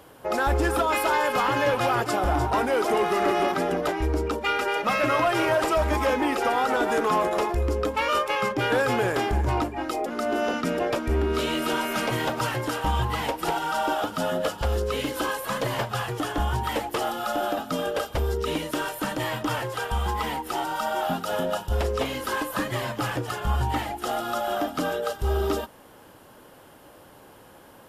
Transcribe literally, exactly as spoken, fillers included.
Na Jesus I bane wachara on e to gonogo. Maka na when you so ke mi to na de no. Amen.